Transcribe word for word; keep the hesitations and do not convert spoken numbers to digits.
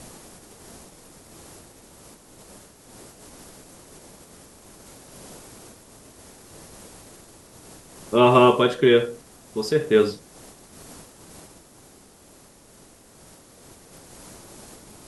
Aham, pode crer. Com certeza.